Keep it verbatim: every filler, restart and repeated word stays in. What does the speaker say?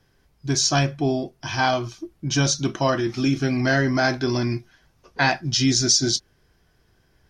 disciple have just departed, leaving Mary Magdalene at Jesus'